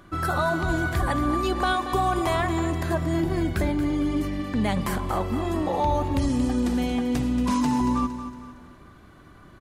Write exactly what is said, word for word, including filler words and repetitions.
Không thành như bao cô nàng thất tình, nàng khóc một mình.